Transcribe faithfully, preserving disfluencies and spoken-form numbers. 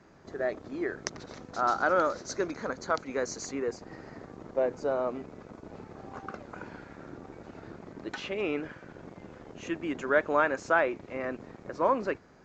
to that gear. Uh, I don't know, it's going to be kind of tough for you guys to see this, but um, the chain should be a direct line of sight, and as long as I